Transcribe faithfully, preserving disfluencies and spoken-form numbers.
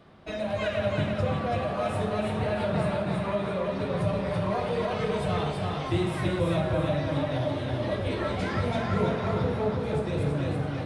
Di sekolah kita. Oke, kita bro, fokus deh.